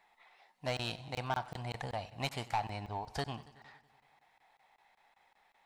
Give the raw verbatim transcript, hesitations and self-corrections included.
ได้ได้มากขึ้นเรื่อยๆนี่คือการเรียนรู้ซึ่ง